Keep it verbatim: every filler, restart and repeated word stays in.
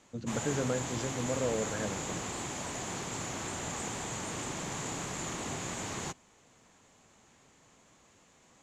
وتبقى تنزل معايا في الجيم مرة وأوريها لك كمان.